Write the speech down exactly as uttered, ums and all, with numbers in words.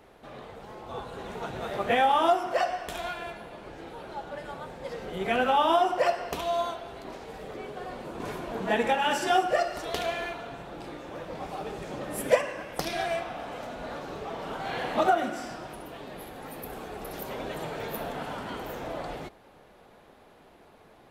手を打って右からどう打って左から足を打ってつけ元の位置